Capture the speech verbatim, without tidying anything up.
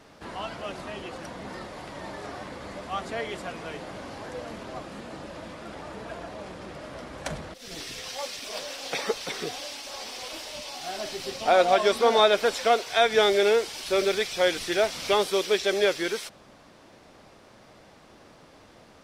Abi bahçeye geçelim. Bahçeye geçelim dayı. Evet, Hacı Osman Mahallesi'ne çıkan ev yangını söndürdük çayırısıyla. Şu an soğutma işlemini yapıyoruz.